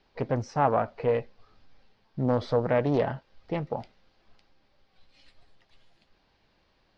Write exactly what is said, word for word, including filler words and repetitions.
que pensaba que nos sobraría tiempo.